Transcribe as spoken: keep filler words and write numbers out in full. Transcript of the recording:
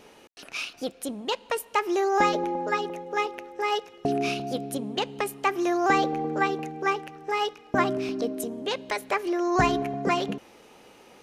Я тебе поставлю лайк, лайк, лайк, лайк. Я тебе поставлю лайк, лайк, лайк, лайк, лайк. Я тебе поставлю лайк, лайк.